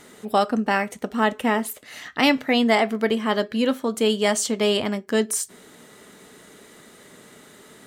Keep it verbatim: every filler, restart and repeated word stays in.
Welcome back to the podcast. I am praying that everybody had a beautiful day yesterday and a good